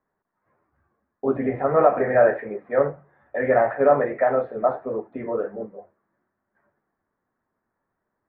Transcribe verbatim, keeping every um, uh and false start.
Utilizando la primera definición, el granjero americano es el más productivo del mundo.